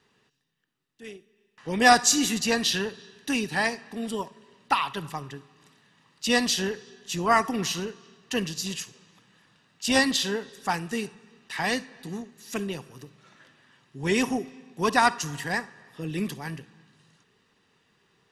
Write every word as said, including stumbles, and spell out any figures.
对，我们要继续坚持对台工作大政方针，坚持九二共识政治基础，坚持反对台独分裂活动，维护国家主权和领土完整。